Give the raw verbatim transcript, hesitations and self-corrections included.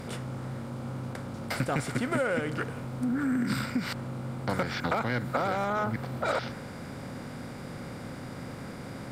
Putain, c'est qui bug. Non mais c'est incroyable. Ah, ah.